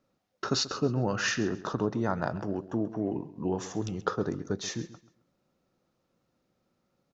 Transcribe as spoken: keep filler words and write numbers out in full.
特斯特诺是克罗地亚南部杜布罗夫尼克的一个区。